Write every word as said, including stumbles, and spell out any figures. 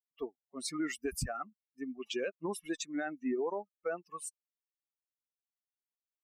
Consiliul Județean din buget nouăsprezece milioane de euro pentru